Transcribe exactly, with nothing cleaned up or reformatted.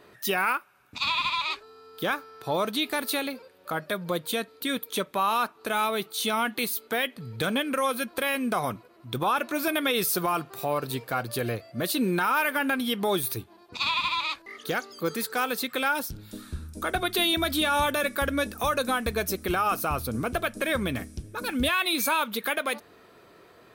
क्या क्या four G कर चले कट बच्चु चपात त्राव चांटिस पेट धनन रोज त्रेन दहन दोबार प्रजन में इस सवाल फोर जी कर चले मैं नार गंडन ये बोझ थी क्या कतिस काल क्लास कट बच्चे ये मची ऑर्डर कड़मत ओड गंट गत क्लास आसन मतलब त्रे मिनट मगर म्यानी साहब जी कट बच्चे